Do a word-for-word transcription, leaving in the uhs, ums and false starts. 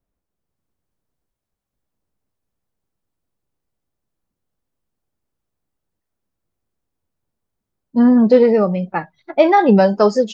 嗯，对对对，我明白。哎，那你们都是